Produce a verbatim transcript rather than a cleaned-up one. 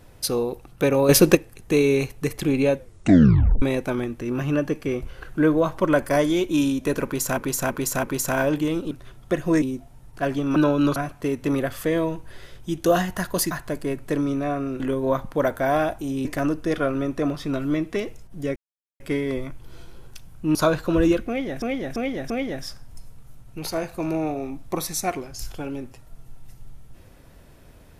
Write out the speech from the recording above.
Eso, pero eso te, te destruiría inmediatamente. Imagínate que luego vas por la calle y te tropieza, pieza, pieza, pieza a alguien y perjudica a alguien más, no, no te, te mira feo y todas estas cositas hasta que terminan. Luego vas por acá y quedándote realmente emocionalmente, ya que no sabes cómo lidiar con ellas, con ellas, con ellas, con ellas. No sabes cómo procesarlas realmente.